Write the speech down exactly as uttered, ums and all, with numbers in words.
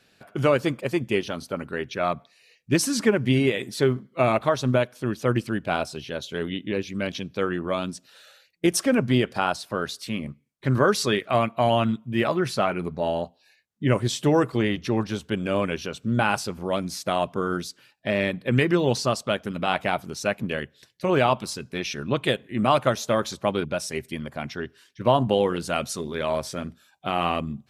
Though I think I think Dejan's done a great job. This is going to be so. Uh, Carson Beck threw thirty-three passes yesterday, as you mentioned, thirty runs. It's going to be a pass first team. Conversely, on on the other side of the ball, you know, historically Georgia's been known as just massive run stoppers and and maybe a little suspect in the back half of the secondary. Totally opposite this year. Look at Malachar Starks is probably the best safety in the country. Javon Bullard is absolutely awesome. Um,